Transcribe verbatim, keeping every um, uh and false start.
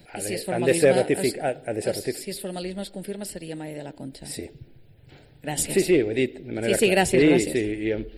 Ha de, si és han de ser ratificat. Ha de ser ratificat. Si és formalisme es confirma seria María de la Concha. Sí. Gràcies. Sí, sí, ho he dit de manera sí, sí, gràcies, sí, gràcies. Sí, i